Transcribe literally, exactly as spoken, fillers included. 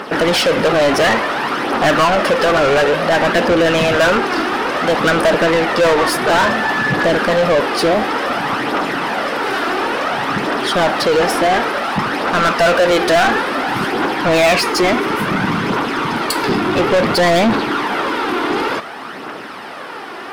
তাড়াতাড়ি সেদ্ধ হয়ে যায় এবং খেতেও ভালো লাগে। ঢাকাটা তুলে নিয়ে এলাম, দেখলাম তরকারির কি অবস্থা। তরকারি হচ্ছে, সব ঠিক আছে। আমার তরকারিটা হয়ে আসছে। এই পর্যায়ে